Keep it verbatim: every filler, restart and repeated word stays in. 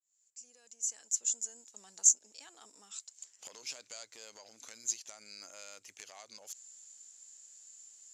Mitglieder, die es ja inzwischen sind, wenn man das im Ehrenamt macht. Frau Domscheit-Berg, warum können sich dann äh, die Piraten oft